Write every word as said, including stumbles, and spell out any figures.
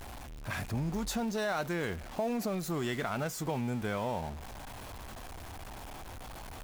아, 농구 천재의 아들 허웅 선수 얘기를 안 할 수가 없는데요.